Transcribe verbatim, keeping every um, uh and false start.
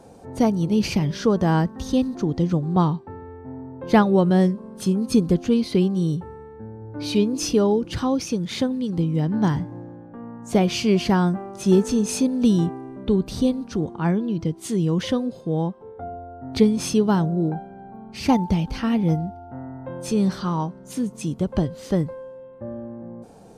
在你内闪烁的天主的容貌。让我们紧紧地追随你，寻求超性生命的圆满，在世上竭尽心力度天主儿女的自由生活，珍惜万物，善待他人，尽好自己的本分。